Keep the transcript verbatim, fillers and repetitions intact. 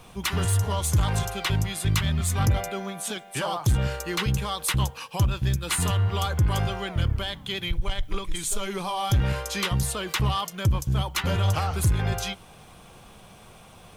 who crisscross, dancing to the music, man, it's like I'm doing TikToks. Yeah, yeah, we can't stop, hotter than the sunlight. Brother in the back getting whacked, looking so high. Gee, I'm so fly, I've never felt better. This energy